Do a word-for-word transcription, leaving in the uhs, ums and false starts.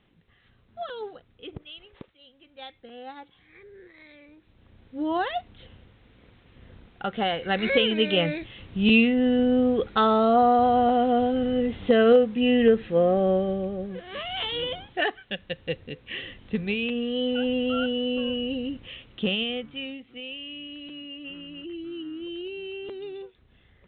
Whoa, is Nanny stinking that bad? What? Okay, let me sing it again. You are so beautiful to me. Can't you see?